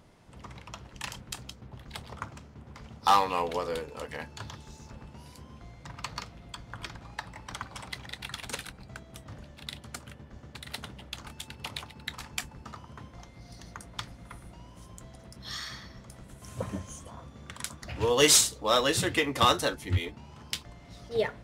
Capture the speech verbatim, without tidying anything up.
I don't know whether, okay. Well, at least, well, at least they're getting content from you. Yeah.